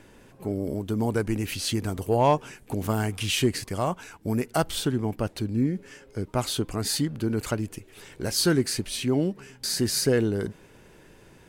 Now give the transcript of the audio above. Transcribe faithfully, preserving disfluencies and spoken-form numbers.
qu'on demande à bénéficier d'un droit, qu'on va à un guichet, et cetera, on n'est absolument pas tenu euh, par ce principe de neutralité. La seule exception, c'est celle